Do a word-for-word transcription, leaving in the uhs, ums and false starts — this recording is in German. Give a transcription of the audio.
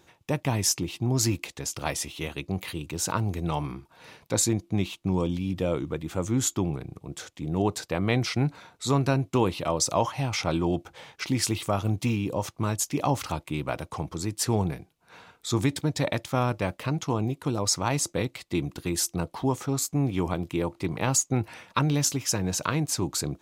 der geistlichen Musik des Dreißigjährigen Krieges angenommen. Das sind nicht nur Lieder über die Verwüstungen und die Not der Menschen, sondern durchaus auch Herrscherlob, schließlich waren die oftmals die Auftraggeber der Kompositionen. So widmete etwa der Kantor Nikolaus Weisbeck dem Dresdner Kurfürsten Johann Georg der Erste. anlässlich seines Einzugs im